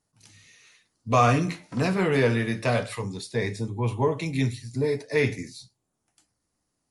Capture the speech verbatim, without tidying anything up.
Byng never really retired from the stage and was working in his late eighties.